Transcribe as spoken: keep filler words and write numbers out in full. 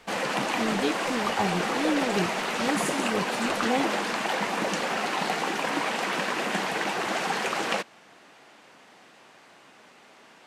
Il découvre avec Minoru Nishizuki l'aide